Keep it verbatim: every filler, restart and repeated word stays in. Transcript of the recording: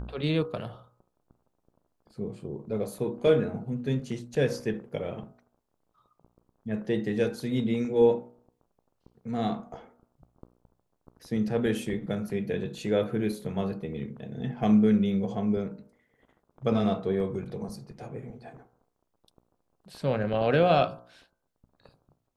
取り入れようかな。そうそう。だからそっからね、本当にちっちゃいステップからやっていって、じゃあ次リンゴ、まあ、普通に食べる習慣ついたら、じゃあ違うフルーツと混ぜてみるみたいなね。半分リンゴ、半分バナナとヨーグルト混ぜて食べるみたいな。そうね。まあ俺は、